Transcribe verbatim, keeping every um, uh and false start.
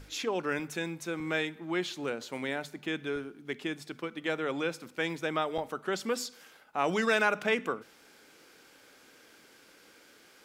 Children tend to make wish lists. When we ask the kid to, the kids to put together a list of things they might want for Christmas, uh, we ran out of paper.